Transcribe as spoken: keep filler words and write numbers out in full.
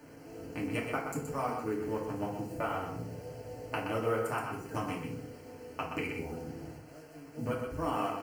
and get back to Prague to report on what we found. Another attack is coming. A big one. But Prague